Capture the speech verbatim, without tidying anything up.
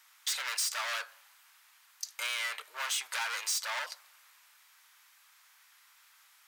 just going to install it. And once you've got it installed,